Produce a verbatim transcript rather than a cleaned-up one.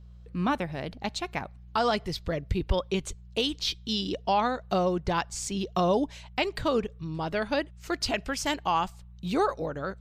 motherhood at checkout. I like this bread, people. It's H E R O dot C O and code motherhood for ten percent off your order